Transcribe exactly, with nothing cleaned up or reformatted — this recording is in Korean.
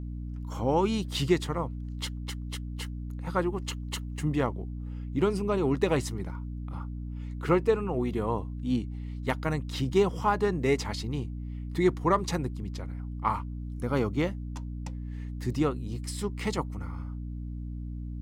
거의 기계처럼 축축축축 해가지고 축축 준비하고 이런 순간이 올 때가 있습니다. 아, 그럴 때는 오히려 이 약간은 기계화된 내 자신이 되게 보람찬 느낌 있잖아요. 아, 내가 여기에 드디어 익숙해졌구나.